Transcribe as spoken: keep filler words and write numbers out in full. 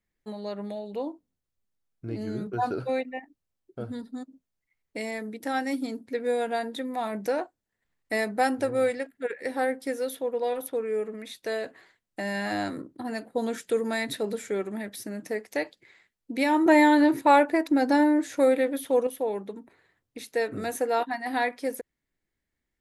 anılarım oldu. Ne gibi Hmm, Ben mesela? böyle Heh, Hı hı. Ee, bir tane Hintli bir öğrencim vardı. Ee, ben de aa, böyle herkese sorular soruyorum işte. Ee, Hani konuşturmaya çalışıyorum hepsini tek tek. Bir anda yani fark etmeden şöyle bir soru sordum. İşte hı, mesela hani herkese